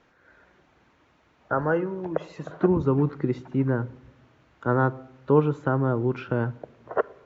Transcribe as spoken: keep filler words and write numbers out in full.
а мою сестру зовут Кристина. Она тоже самая лучшая.